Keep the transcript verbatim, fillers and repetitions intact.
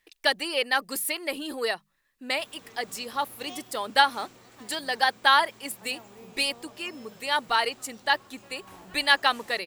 ਕਦੇ ਇੰਨਾ ਗੁੱਸੇ ਨਹੀਂ ਹੋਇਆ! ਮੈਂ ਇੱਕ ਅਜਿਹਾ ਫਰਿੱਜ ਚਾਹੁੰਦਾ ਹਾਂ ਜੋ ਲਗਾਤਾਰ ਇਸ ਦੇ ਬੇਤੁਕੇ ਮੁੱਦਿਆਂ ਬਾਰੇ ਚਿੰਤਾ ਕੀਤੇ ਬਿਨਾਂ ਕੰਮ ਕਰੇ।